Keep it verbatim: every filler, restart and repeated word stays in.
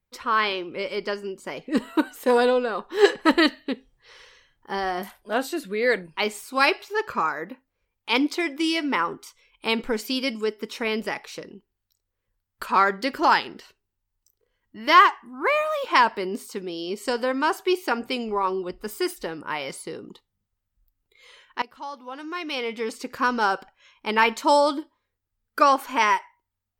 time. It, it doesn't say. So I don't know. uh, That's just weird. I swiped the card, entered the amount, and proceeded with the transaction. Card declined. That rarely happens to me, so there must be something wrong with the system, I assumed. I called one of my managers to come up, and I told Golf Hat